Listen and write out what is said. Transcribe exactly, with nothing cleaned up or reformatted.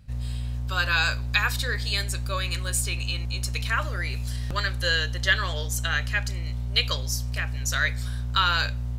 But uh, after he ends up going enlisting in, into the cavalry, one of the, the generals, uh, Captain Nichols, Captain, sorry, uh,